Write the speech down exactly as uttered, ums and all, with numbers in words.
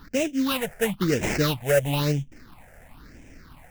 Don't you ever think to yourself, Redline?